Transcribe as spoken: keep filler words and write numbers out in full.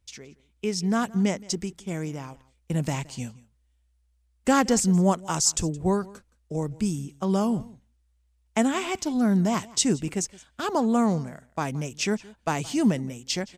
ministry is not meant to be carried out in a vacuum. God doesn't want us to work or be alone. And I had to learn that too, because I'm a loner by nature, by human nature.